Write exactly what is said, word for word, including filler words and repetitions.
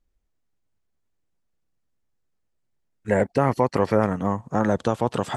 لعبتها فترة فعلا، اه انا لعبتها فترة في